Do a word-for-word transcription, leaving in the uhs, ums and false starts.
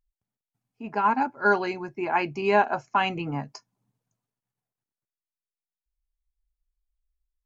He got up early with the idea of finding it.